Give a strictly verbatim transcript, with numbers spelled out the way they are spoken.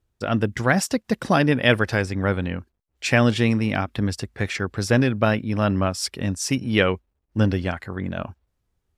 on the drastic decline in advertising revenue, challenging the optimistic picture presented by Elon Musk and C E O Linda Yaccarino.